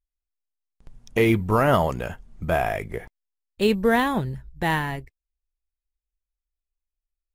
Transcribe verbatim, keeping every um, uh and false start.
A brown bag. A brown bag.